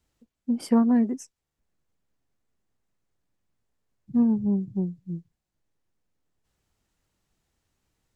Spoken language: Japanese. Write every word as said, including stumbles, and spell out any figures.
知らないです。うん、うん、うん、うん。